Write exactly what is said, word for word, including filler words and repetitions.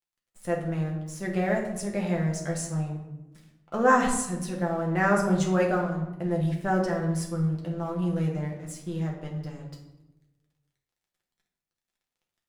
said the man. Sir Gareth and Sir Gaheris are slain. Alas, said Sir Gawain, now is my joy gone. And then he fell down and swooned, and long he lay there as he had been dead.